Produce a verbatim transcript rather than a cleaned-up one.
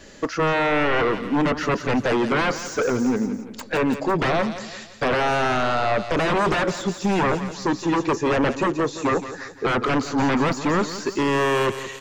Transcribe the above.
Mucho, muchos treinta y dos en Cuba para, para ayudar a su tío, su tío que se llama Teodosio, eh, con sus negocios. Y